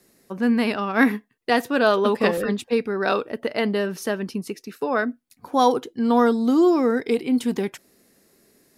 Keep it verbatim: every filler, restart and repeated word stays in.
than they are. That's what a local okay. French paper wrote at the end of seventeen sixty-four. Quote, nor lure it into their